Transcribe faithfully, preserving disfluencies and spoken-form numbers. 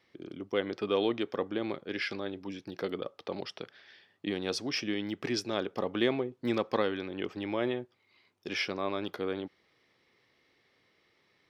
любая методология проблемы решена не будет никогда, потому что ее не озвучили, ее не признали проблемой, не направили на нее внимание, решена она никогда не будет.